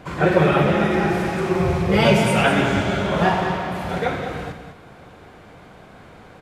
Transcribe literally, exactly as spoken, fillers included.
اركب العربية ماشي. لا اركب